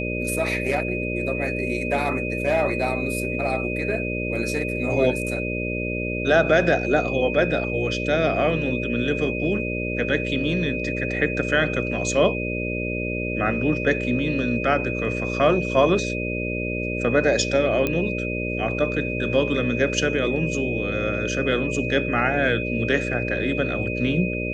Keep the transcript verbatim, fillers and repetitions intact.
صح يعني يدعم يدعم الدفاع ويدعم نص الملعب وكده، ولا شايف ان هو هو لسه؟ لا بدأ لا هو بدأ هو اشترى أرنولد من ليفربول كباك يمين. انت كانت حتة فعلا كانت ناقصاه، ما عندوش باك يمين من بعد كارفاخال خالص، فبدأ اشترى أرنولد. أعتقد برضه لما جاب شابي ألونزو، آه، شابي ألونزو جاب معاه مدافع تقريبا أو اتنين.